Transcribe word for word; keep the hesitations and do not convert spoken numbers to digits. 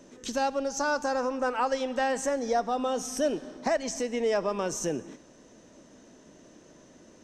Kitabını sağ tarafımdan alayım dersen yapamazsın. Her istediğini yapamazsın.